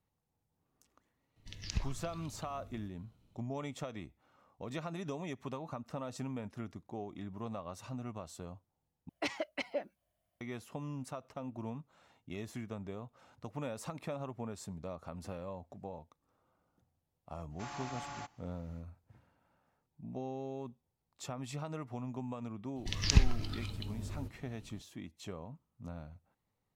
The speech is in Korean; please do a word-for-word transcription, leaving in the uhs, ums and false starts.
구삼사일 님, 굿모닝 차디. 어제 하늘이 너무 예쁘다고 감탄하시는 멘트를 듣고 일부러 나가서 하늘을 봤어요. 되게 솜사탕 구름 예술이던데요. 덕분에 상쾌한 하루 보냈습니다. 감사해요. 꾸벅. 아유, 뭐 그걸 가지고. 예. 뭐 잠시 하늘을 보는 것만으로도 하루의 기분이 상쾌해질 수 있죠. 네.